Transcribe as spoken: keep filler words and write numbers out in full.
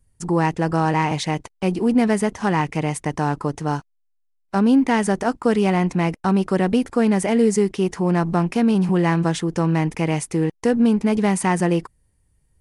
Glasgow átlaga alá esett, egy úgynevezett halálkeresztet alkotva. A mintázat akkor jelent meg, amikor a bitcoin az előző két hónapban kemény hullámvasúton ment keresztül, több mint negyven százalék